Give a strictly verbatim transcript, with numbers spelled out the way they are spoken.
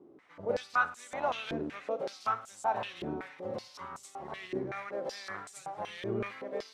Un espacio divino de ver nosotros antes arellados. Y me llega un efecto de euro que me